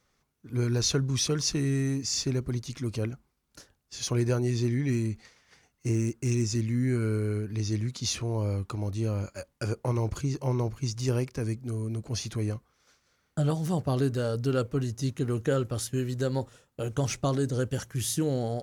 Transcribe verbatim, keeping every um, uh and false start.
Le, la seule boussole, c'est, c'est la politique locale. Ce sont les derniers élus les, et, et les élus, euh, les élus qui sont, euh, comment dire, euh, en emprise, en emprise directe avec nos, nos concitoyens. Alors on va en parler de, de la politique locale parce qu'évidemment, euh, quand je parlais de répercussions, on,